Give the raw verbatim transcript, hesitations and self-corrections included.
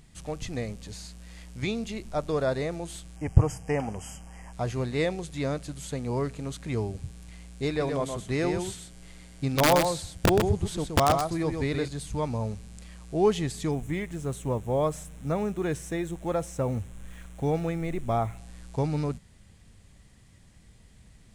os continentes. Vinde, adoraremos e prostemo-nos, ajoelhemos diante do Senhor que nos criou. Ele é o nosso Deus, e nós, povo do seu pasto e ovelhas de sua mão. Hoje, se ouvirdes a sua voz, não endureceis o coração, como em Meribá, como no